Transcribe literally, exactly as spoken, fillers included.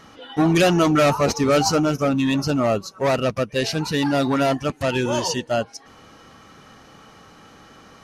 Un gran nombre de festivals són esdeveniments anuals, o es repeteixen seguint alguna altra periodicitat.